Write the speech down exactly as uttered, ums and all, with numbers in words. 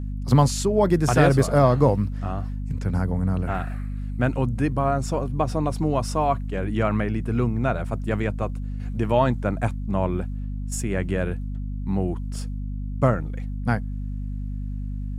Alltså man såg i De Serbis ja, ögon. Ja. Inte den här gången heller. Nej. Men och det är bara, en så, bara sådana små saker gör mig lite lugnare. För att jag vet att det var inte en ett noll seger mot Burnley. Nej.